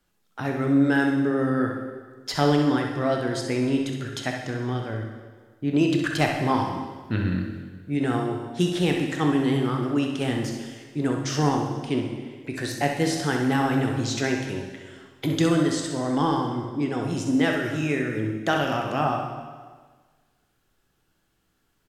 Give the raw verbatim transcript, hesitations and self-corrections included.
I remember telling my brothers they need to protect their mother. You need to protect mom. Mm-hmm. You know, he can't be coming in on the weekends, you know, drunk. And because at this time, now I know he's drinking. And doing this to our mom, you know, he's never here and da-da-da-da-da.